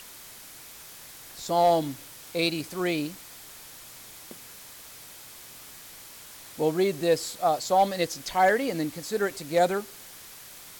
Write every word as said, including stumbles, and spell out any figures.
Psalm eighty-three. We'll read this uh, psalm in its entirety and then consider it together.